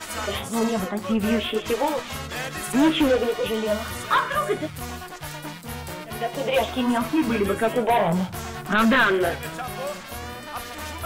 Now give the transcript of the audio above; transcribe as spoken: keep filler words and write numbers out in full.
Ну небо такие вьющиеся волосы. Ничего бы не пожалела. А вдруг это... Тогда кудряшки мелкие были бы, как у барана. Правда, Анна?